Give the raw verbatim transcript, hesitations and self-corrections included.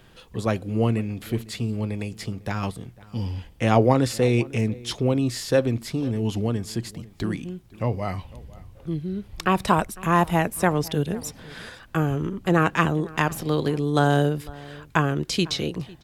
was like one in fifteen, one in eighteen thousand. Mm. And I want to say in twenty seventeen, it was one in sixty-three. Oh, wow. Mm-hmm. I've taught, I've had several students, um, and I, I absolutely love um, teaching